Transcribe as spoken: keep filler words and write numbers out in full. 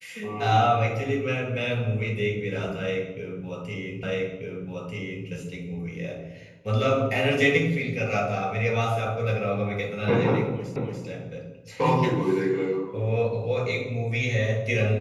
हाँ, एक्चुअली मैं मैं मूवी देख भी रहा था, एक बहुत ही इंटरेस्टिंग मूवी है। मतलब एनर्जेटिक फ़ील कर रहा था। मेरी आवाज़ से आपको लग रहा होगा मैं कितना हाँ हाँ। एनर्जेटिक हूँ इस इस टाइम पे। कौन सी मूवी देख रहे हो? वो वो एक मूवी है तिरंगा